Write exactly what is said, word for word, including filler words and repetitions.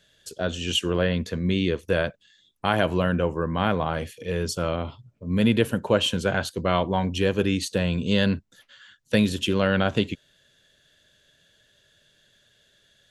as just relating to me of that I have learned over my life is uh, many different questions asked about longevity, staying in, things that you learn. I think